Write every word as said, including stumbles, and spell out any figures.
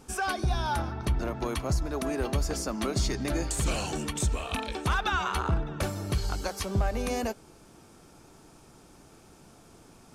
Little boy, pass me the weed, I'll say some real shit, nigga. Sounds by Abba. I got some money in a